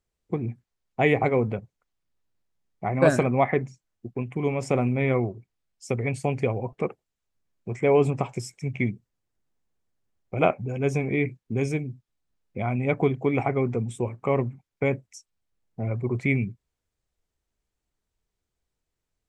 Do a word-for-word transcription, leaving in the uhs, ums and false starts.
كله، اي حاجه قدامك. يعني فاهم. مثلا واحد يكون طوله مثلا مية وسبعين سنتي او اكتر، وتلاقي وزنه تحت ستين كيلو، فلا ده لازم ايه، لازم يعني ياكل كل حاجه قدامه، سواء كارب، فات، آه، بروتين.